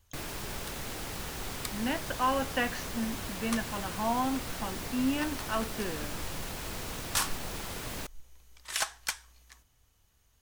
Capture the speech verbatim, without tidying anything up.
Net alle teksten binne fan 'e hân fan ien auteur.